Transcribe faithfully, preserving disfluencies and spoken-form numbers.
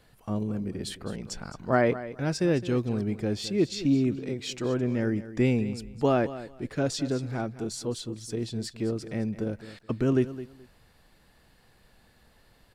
unlimited screen time, right? right? And I say that jokingly because she achieved extraordinary things, but because she doesn't have the socialization skills and the ability